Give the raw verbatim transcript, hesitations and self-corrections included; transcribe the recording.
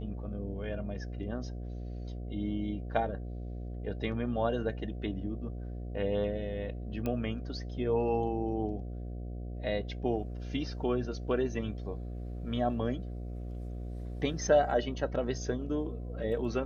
assim, quando eu era mais criança. E, cara, eu tenho memórias daquele período, é, de momentos que eu, é, tipo, fiz coisas, por exemplo, minha mãe, pensa a gente atravessando, é, usando